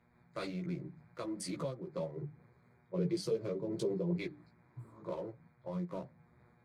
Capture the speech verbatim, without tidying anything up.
第二年禁止該活動，我哋必須向公眾道歉，講愛國。